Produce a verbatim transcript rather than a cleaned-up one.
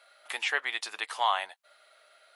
contributed to the decline.